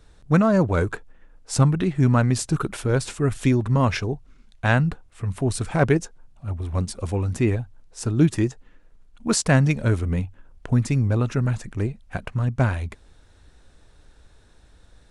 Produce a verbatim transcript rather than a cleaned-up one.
When I awoke, somebody whom I mistook at first for a field marshal, and, from force of habit, I was once a volunteer, saluted, was standing over me, pointing melodramatically at my bag.